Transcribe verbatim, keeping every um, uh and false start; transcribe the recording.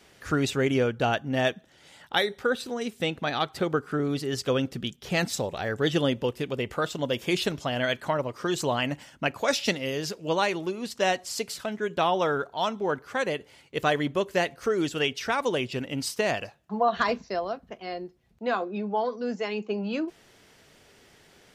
cruise radio dot net. I personally think my October cruise is going to be canceled. I originally booked it with a personal vacation planner at Carnival Cruise Line. My question is, will I lose that six hundred dollars onboard credit if I rebook that cruise with a travel agent instead? Well, hi, Philip. And no, you won't lose anything. You